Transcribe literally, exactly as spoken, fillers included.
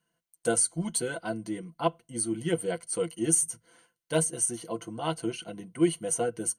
Das Gute an dem Abisolierwerkzeug ist, dass es sich automatisch an den Durchmesser des